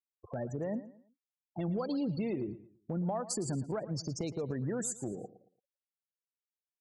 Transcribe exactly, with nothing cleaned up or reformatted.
president? And what do you do when Marxism threatens to take over your school?